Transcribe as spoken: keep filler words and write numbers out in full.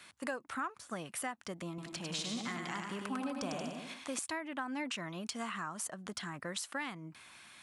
The goat promptly accepted the invitation, and at the appointed day, they started on their journey to the house of the tiger's friend.